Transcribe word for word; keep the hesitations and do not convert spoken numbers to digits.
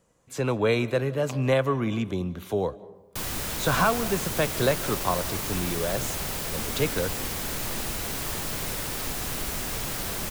It's in a way that it has never really been before. So how will this affect electoral politics in the U S in particular?